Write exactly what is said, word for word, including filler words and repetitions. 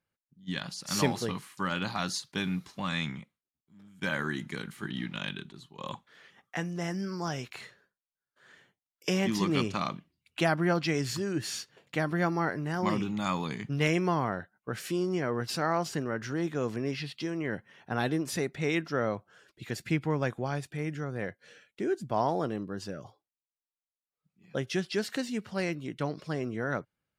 Yes, and Simply. also Fred has been playing very good for United as well. And then, like, Antony, you look up top. Gabriel Jesus, Gabriel Martinelli, Martinelli, Neymar, Rafinha, Richarlison, Rodrigo, Vinicius Junior And I didn't say Pedro because people were like, why is Pedro there? Dude's balling in Brazil. Yeah. Like, just just because you play in, you don't play in Europe